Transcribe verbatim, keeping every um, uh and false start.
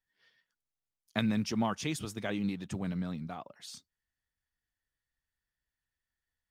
And then Jamar Chase was the guy you needed to win a million dollars.